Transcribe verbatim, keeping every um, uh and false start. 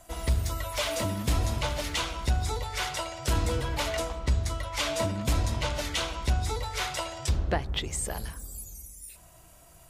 Battery साला।